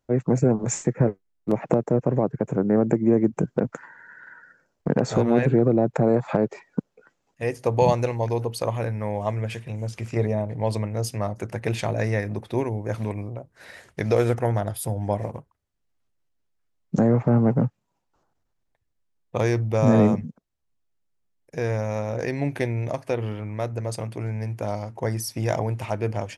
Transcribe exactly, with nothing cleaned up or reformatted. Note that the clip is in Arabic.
شايف مثلا ماسكها لوحدها تلات أربع دكاترة، إن هي مادة كبيرة جدا، فاهم؟ من أسوأ انا مواد الرياضة اللي عدت عليها في حياتي. يا ريت يطبقوا عندنا الموضوع ده بصراحة، لأنه عامل مشاكل لناس كتير. يعني معظم الناس ما بتتكلش على أي دكتور، وبياخدوا ال... يبدأوا يذاكروا مع نفسهم بره بقى. أيوة فاهمك أه. طيب آه، يعني آه، إيه ممكن أكتر مادة مثلا تقول إن أنت كويس فيها أو أنت حاببها